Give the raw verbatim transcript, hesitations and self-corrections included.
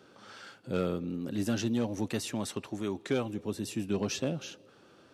Euh, les ingénieurs ont vocation à se retrouver au cœur du processus de recherche.